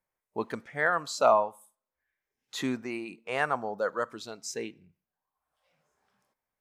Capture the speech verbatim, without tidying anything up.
would compare himself to the animal that represents Satan.